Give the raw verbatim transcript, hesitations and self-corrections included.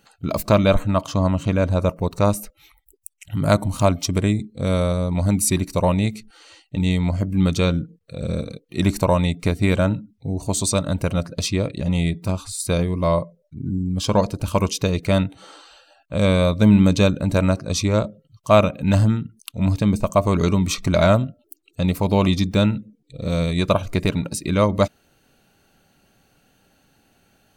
الأفكار اللي راح نناقشوها من خلال هذا البودكاست. معاكم خالد شبري، مهندس إلكترونيك، يعني محب المجال إلكترونيك كثيرا، وخصوصا إنترنت الأشياء. يعني التخصص تاعي ولا مشروع التخرج تاعي كان ضمن مجال إنترنت الأشياء. قارئ نهم ومهتم بالثقافة والعلوم بشكل عام، يعني فضولي جدا، يطرح الكثير من الأسئلة وبحث